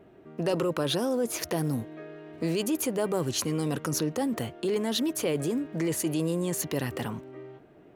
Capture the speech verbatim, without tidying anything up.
Добро пожаловать в Тану. Введите добавочный номер консультанта или нажмите один для соединения с оператором.